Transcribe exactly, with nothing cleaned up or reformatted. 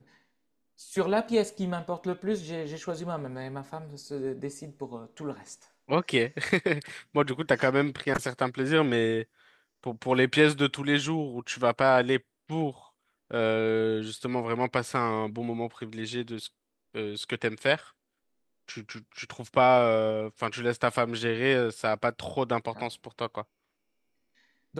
Sur la pièce qui m'importe le plus, j'ai j'ai choisi moi-même, mais ma femme se décide pour euh, tout le reste. Ok. Bon, du coup, t'as quand même pris un certain plaisir, mais pour, pour les pièces de tous les jours où tu vas pas aller pour euh, justement vraiment passer un bon moment privilégié de ce, euh, ce que t'aimes faire, tu, tu, tu trouves pas, euh, enfin, tu laisses ta femme gérer, euh, ça a pas trop d'importance pour toi, quoi.